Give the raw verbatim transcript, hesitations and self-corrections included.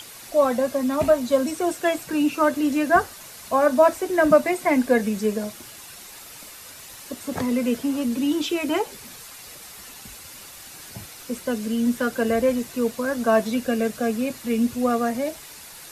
को ऑर्डर करना हो बस जल्दी से उसका स्क्रीनशॉट लीजिएगा और व्हाट्सएप नंबर पे सेंड कर दीजिएगा। सबसे पहले देखें ये ग्रीन शेड है, इसका ग्रीन सा कलर है जिसके ऊपर गाजरी कलर का ये प्रिंट हुआ हुआ है।